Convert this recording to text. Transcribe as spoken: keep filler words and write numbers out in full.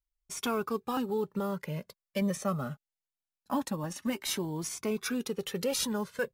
Historical Byward Market, in the summer. Ottawa's rickshaws stay true to the traditional foot